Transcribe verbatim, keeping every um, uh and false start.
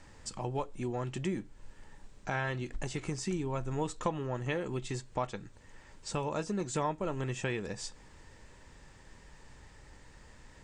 or what you want to do. And you, as you can see, you have the most common one here, which is button. So as an example, I'm going to show you this.